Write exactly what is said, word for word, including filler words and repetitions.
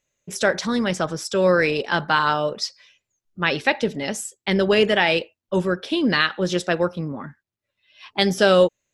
start telling myself a story about my effectiveness. And the way that I overcame that was just by working more. And so